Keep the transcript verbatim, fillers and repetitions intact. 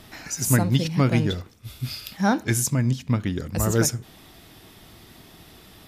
Es ist mal nicht happened. Maria. Huh? Es ist mal nicht Maria. Normalerweise,